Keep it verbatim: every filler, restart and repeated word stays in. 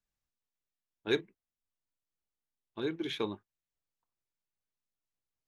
Hayır, hayırdır inşallah.